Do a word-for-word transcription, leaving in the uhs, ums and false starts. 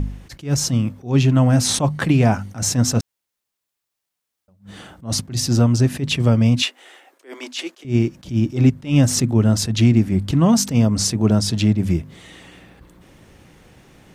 Que assim, hoje não é só criar a sensação. Nós precisamos efetivamente permitir que, que ele tenha segurança de ir e vir, que nós tenhamos segurança de ir e vir.